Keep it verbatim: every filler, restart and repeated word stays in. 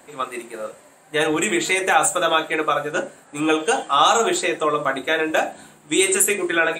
വന്നിരിക്കുന്നത്. ഞാൻ ഒരു വിഷയത്തെ ആസ്പദമാക്കിയാണ് പറഞ്ഞത്. നിങ്ങൾക്ക് ആറ് വിഷയത്തോളം പഠിക്കാനുണ്ട്. വി എച്ച് എസ് സി കുട്ടികളാണെങ്കിൽ